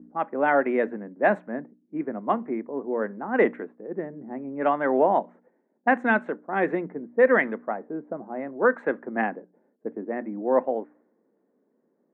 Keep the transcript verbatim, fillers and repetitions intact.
popularity as an investment, even among people who are not interested in hanging it on their walls. That's not surprising considering the prices some high-end works have commanded, such as Andy Warhol's